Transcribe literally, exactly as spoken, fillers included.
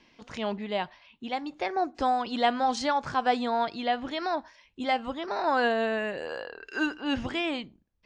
triangulaire. Il a mis tellement de temps, il a mangé en travaillant, il a vraiment, il a vraiment euh, œuvré